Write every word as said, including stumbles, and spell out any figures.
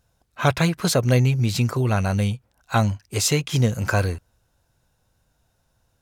हाथाइ फोसाबनायनि मिजिंखौ लानानै आं एसे गिनो ओंखारो।